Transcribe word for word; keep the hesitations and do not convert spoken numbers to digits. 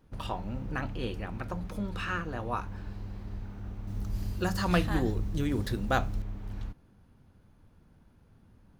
ของนางเอกอะมันต้องพุ่งพลาดแล้วอะแล้วทำไมอยู่อยู่ๆถึงแบบ